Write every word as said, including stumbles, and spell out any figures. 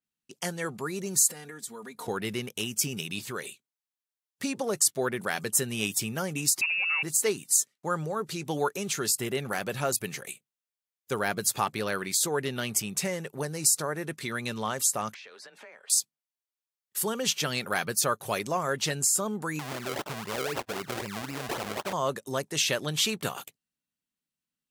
and their breeding standards were recorded in eighteen eighty-three. People exported rabbits in the eighteen nineties to the United States, where more people were interested in rabbit husbandry. The rabbit's popularity soared in nineteen ten when they started appearing in livestock shows and fairs. Flemish giant rabbits are quite large, and some breed members can grow as big as a medium-sized dog like the Shetland sheepdog.